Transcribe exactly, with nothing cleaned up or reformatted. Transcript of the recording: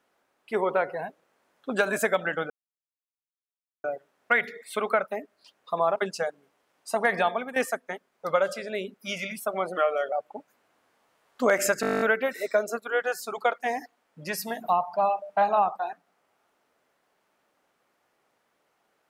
कि होता क्या है, तो जल्दी से कंप्लीट हो जाएगा। राइट, शुरू करते हैं हमारा फिल चैन में। सबका एग्जाम्पल भी दे सकते हैं, कोई बड़ा चीज़ नहीं, ईजिली समझ में आ जाएगा आपको। तो एक सैचुरेटेड एक अनसैचुरेटेड शुरू करते हैं, जिसमें आपका पहला आता है